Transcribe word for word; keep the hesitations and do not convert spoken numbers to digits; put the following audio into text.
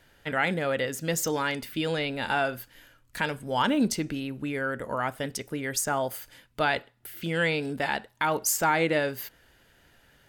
and I know it is, misaligned feeling of kind of wanting to be weird or authentically yourself, but fearing that outside of